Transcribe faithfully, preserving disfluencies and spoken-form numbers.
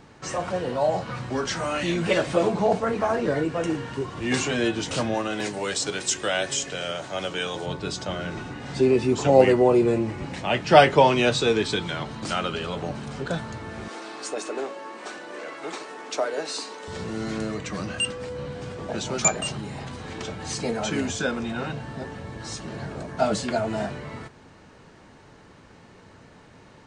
Something at all? We're trying. Do you get a phone call for anybody or anybody? Usually they just come on and invoice that it's scratched, uh, unavailable at this time. So even if you so call, we, they won't even... I tried calling yesterday, they said no, not available. Okay. It's nice to know. Yeah. Huh? Try this. Uh, which one? Oh, this one? Try this one, yeah. Try to scan it two seventy-nine. Yep. Scan it. Oh, so you got on that.